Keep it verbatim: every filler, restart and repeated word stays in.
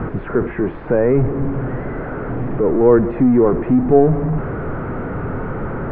the Scriptures say, but Lord, to your people,